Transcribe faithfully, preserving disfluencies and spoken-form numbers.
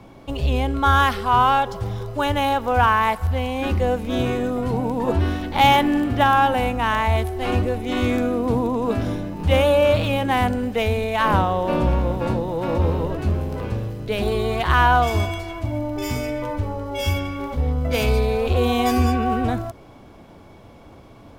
In my heart whenever I think of you, and darling, I think of you day in and day out, day out, day